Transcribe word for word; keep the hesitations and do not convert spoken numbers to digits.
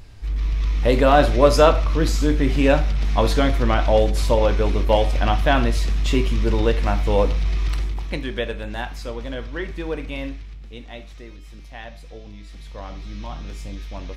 Hey guys, what's up? Chris Zupa here. I was going through my old Solo Builder vault and I found this cheeky little lick and I thought, I can do better than that. So we're going to redo it again in H D with some tabs, all new subscribers. You might not have seen this one before.